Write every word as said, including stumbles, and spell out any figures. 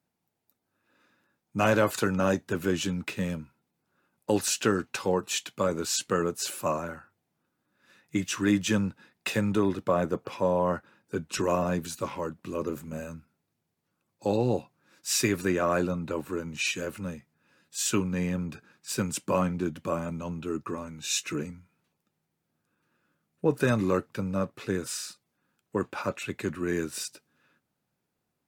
Night after night the vision came, Ulster torched by the Spirit's fire, each region kindled by the power that drives the hard blood of men. All save the island of Rinshevni, so named since bounded by an underground stream. What then lurked in that place where Patrick had raised